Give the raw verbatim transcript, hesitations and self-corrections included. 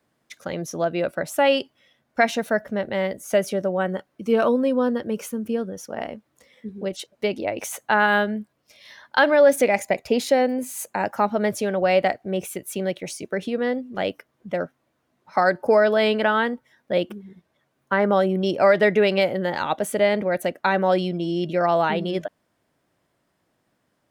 claims to love you at first sight, pressure for commitment, says you're the one that the only one that makes them feel this way, mm-hmm. which big yikes. Um, unrealistic expectations, uh, compliments you in a way that makes it seem like you're superhuman, like they're hardcore laying it on, like mm-hmm. I'm all you need, or they're doing it in the opposite end where it's like, I'm all you need, you're all I mm-hmm. need. Like,